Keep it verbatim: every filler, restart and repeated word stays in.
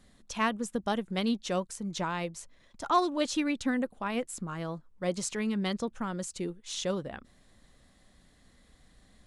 Tad was the butt of many jokes and jibes, to all of which he returned a quiet smile, registering a mental promise to show them.